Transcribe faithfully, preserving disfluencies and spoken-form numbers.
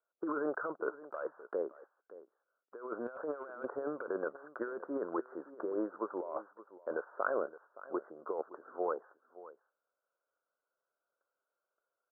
He was encompassed by space. There was nothing around him but an obscurity in which his gaze was lost, and a silence which engulfed his voice.